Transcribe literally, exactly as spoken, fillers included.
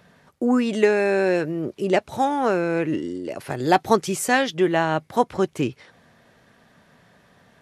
où il, euh, il apprend euh, enfin, l'apprentissage de la propreté.